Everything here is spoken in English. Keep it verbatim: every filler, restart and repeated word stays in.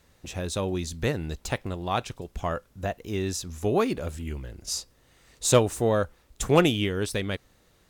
has always been the technological part that is void of humans. So for twenty years, they might